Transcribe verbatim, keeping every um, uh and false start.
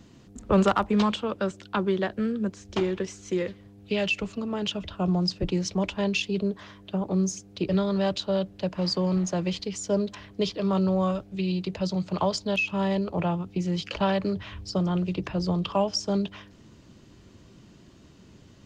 Unser Abi-Motto ist Abiletten mit Stil durchs Ziel. Wir als Stufengemeinschaft haben uns für dieses Motto entschieden, da uns die inneren Werte der Person sehr wichtig sind. Nicht immer nur, wie die Person von außen erscheinen oder wie sie sich kleiden, sondern wie die Personen drauf sind.